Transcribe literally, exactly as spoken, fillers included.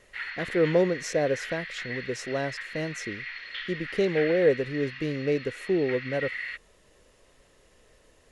After a moment's satisfaction with this last fancy, he became aware that he was being made the fool of metaphor.